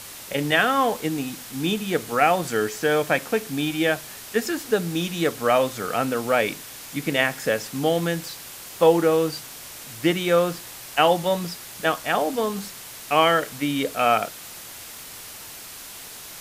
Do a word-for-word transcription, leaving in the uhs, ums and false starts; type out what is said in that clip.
And now in the media browser, so if I click media, this is the media browser on the right. You can access moments, photos, videos, albums. Now albums are the uh,